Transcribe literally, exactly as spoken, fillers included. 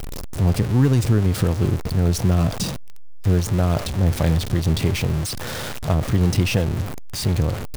And like, it really threw me for a loop, and it was not, it was not my finest presentations, uh, presentation, singular.